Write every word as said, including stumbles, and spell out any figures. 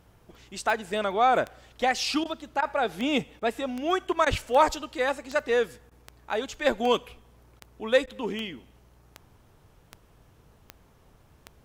está dizendo agora que a chuva que está para vir vai ser muito mais forte do que essa que já teve. Aí eu te pergunto, o leito do rio,